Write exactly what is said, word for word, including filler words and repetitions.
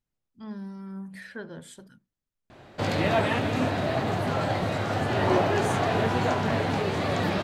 嗯，是的，是的。